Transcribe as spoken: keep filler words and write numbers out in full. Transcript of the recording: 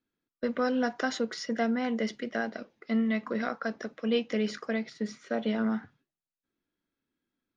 Võib-olla tasuks seda meeles pidada, enne kui hakata poliitilist korrektsust sarjama.